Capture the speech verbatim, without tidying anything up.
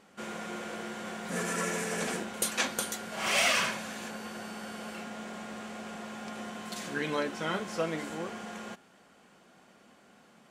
Green light's on, sounding board.